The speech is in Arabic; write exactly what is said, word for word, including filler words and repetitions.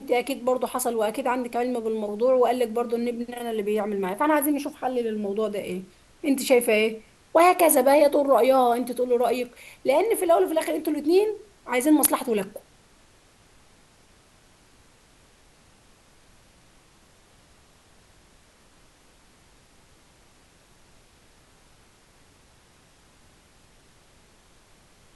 انت اكيد برضو حصل واكيد عندك علم بالموضوع، وقال لك برضو ان ابني انا اللي بيعمل معايا، فاحنا عايزين نشوف حل للموضوع ده ايه. انت شايفه ايه؟ وهكذا بقى، هي تقول رايها انت تقول رايك، لان في الاول وفي الاخر انتوا الاثنين عايزين مصلحه ولادكم.